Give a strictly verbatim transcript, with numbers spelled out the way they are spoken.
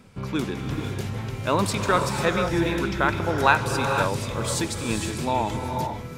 Included. L M C Truck's heavy-duty retractable lap seat belts are sixty inches long.